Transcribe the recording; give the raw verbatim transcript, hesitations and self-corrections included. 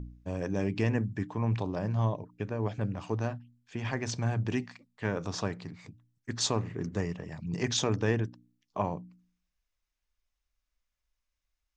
آه، الأجانب بيكونوا مطلعينها وكده واحنا بناخدها. في حاجة اسمها بريك ذا سايكل، اكسر الدايرة، يعني اكسر دايرة. اه